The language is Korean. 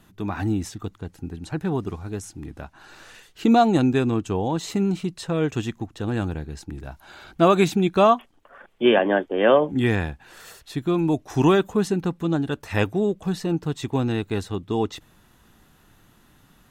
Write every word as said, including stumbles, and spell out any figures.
또 많이 있을 것 같은데 좀 살펴보도록 하겠습니다. 희망연대노조 신희철 조직국장을 연결하겠습니다. 나와 계십니까? 예, 안녕하세요. 예, 지금 뭐 구로의 콜센터뿐 아니라 대구 콜센터 직원에게서도